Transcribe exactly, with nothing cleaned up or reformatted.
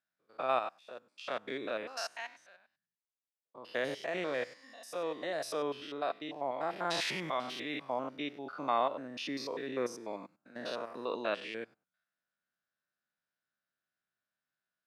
Ah, should, should be like, okay, anyway, so yeah, so like people, on people, people come out and choose videos of them, and they're a little legend.